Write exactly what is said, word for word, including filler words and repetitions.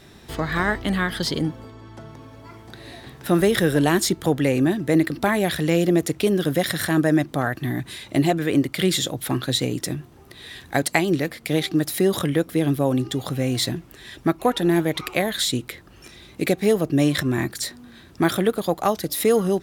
Voor haar en haar gezin. Vanwege relatieproblemen ben ik een paar jaar geleden met de kinderen weggegaan bij mijn partner en hebben we in de crisisopvang gezeten. Uiteindelijk kreeg ik met veel geluk weer een woning toegewezen. Maar kort daarna werd ik erg ziek. Ik heb heel wat meegemaakt, maar gelukkig ook altijd veel hulp